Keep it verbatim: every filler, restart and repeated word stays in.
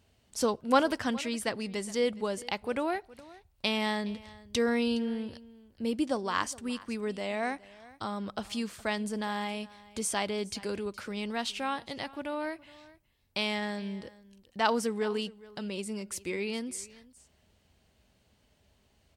So one of the countries that we visited was Ecuador, and during maybe the last week we were there, um, a few friends and I decided to go to a Korean restaurant in Ecuador, and that was a really amazing experience.